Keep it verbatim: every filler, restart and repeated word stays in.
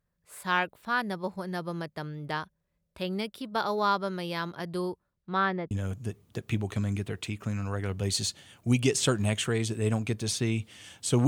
ꯁꯥꯔꯛ ꯐꯥꯅꯕ ꯍꯣꯠꯅꯕ ꯃꯇꯝꯗ ꯊꯦꯡꯅꯈꯤꯕ ꯑꯋꯥꯕ ꯃꯌꯥꯝ ꯑꯗꯨ ꯃꯥꯅ You know, that, that people come in and get their teeth cleaned on a regular basis. We get certain x-rays that they don't get to see. So